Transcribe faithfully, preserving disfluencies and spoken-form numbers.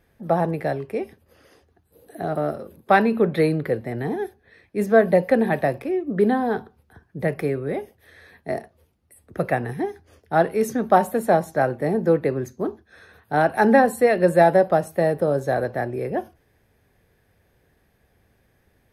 बाहर निकाल के आ, पानी को ड्रेन कर देना है। इस बार ढक्कन हटा के बिना ढके हुए पकाना है। और इसमें पास्ता सॉस डालते हैं दो टेबलस्पून, और अंदाज से अगर ज़्यादा पास्ता है तो और ज़्यादा डालिएगा।